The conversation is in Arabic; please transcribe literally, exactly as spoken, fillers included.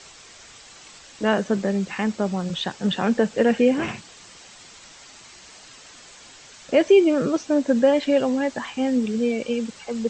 لا صدق الامتحان طبعا، مش ع- مش عملت اسئله فيها. يا سيدي بص، ما تصدقش، هي الامهات احيانا اللي هي ايه بتحب